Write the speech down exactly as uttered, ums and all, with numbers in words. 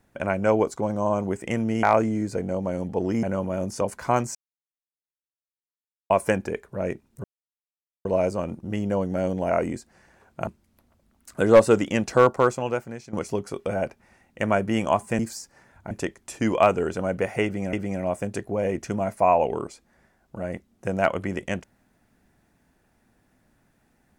and I know what's going on within me, values, I know my own beliefs, I know my own self-concept. Authentic, right? Relies on me knowing my own values. Um, there's also the interpersonal definition, which looks at, am I being authentic to others? Am I behaving, behaving in an authentic way to my followers, right? Then that would be the inter-